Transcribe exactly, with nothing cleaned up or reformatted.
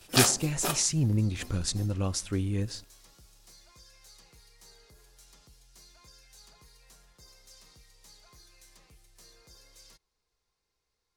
You've scarcely seen an English person in the last three years.